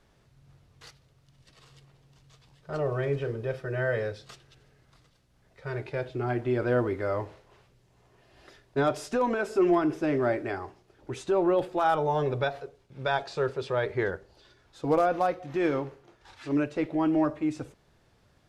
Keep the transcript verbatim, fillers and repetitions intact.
Kind of arrange them in different areas. Kind of catch an idea. There we go. Now it's still missing one thing right now. We're still real flat along the back, back surface right here. So what I'd like to do is I'm going to take one more piece of